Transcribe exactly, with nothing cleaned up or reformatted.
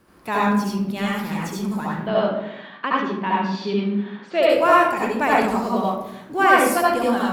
感情行行真烦恼，啊真担心，所以我甲你拜托好无？我的雪中啊。